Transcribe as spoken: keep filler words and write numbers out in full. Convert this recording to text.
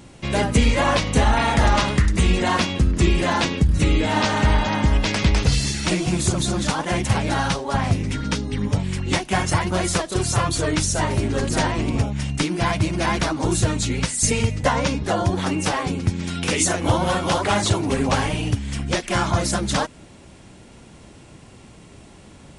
輕輕鬆鬆坐低睇下喂，一家盞鬼十足三歲細路仔，點解點解咁好相處，蝕底都肯制，其實我愛我家中每位，一家開心坐。